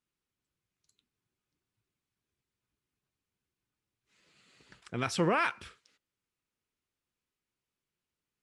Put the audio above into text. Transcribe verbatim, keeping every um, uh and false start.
And that's a wrap.